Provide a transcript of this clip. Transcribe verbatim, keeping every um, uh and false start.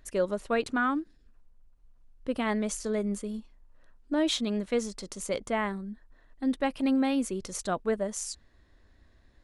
Gilverthwaite, ma'am? Began Mister Lindsay, motioning the visitor to sit down, and beckoning Maisie to stop with us.